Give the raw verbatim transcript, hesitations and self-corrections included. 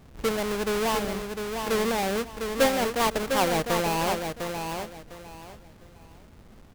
คุณวันนี้รู้ยังรู้ไหมเรื่องนั้นกลายเป็นข่าวใหญ่โตแล้ว